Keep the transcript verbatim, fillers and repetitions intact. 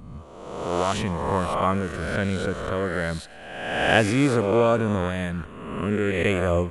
Washington correspondent for sending such telegrams. As these are blood in the land, under the date of